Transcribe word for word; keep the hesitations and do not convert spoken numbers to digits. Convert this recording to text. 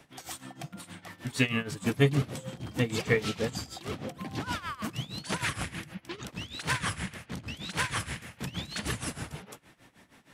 I'm saying it as a good thing. Maybe you trade the best.